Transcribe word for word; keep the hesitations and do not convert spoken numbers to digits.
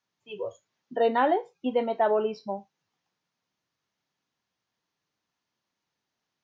renales y de metabolismo.